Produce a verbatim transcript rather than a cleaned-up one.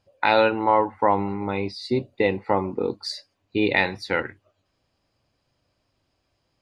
"I learn more from my sheep than from books," he answered.